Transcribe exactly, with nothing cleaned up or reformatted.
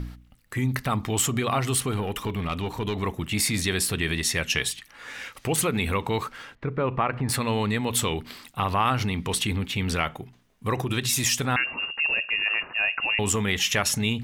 King tam pôsobil až do svojho odchodu na dôchodok v roku devätnásťstodeväťdesiatšesť. V posledných rokoch trpel Parkinsonovou nemocou a vážnym postihnutím zraku. V roku dvetisícštrnásť zomrieť šťastný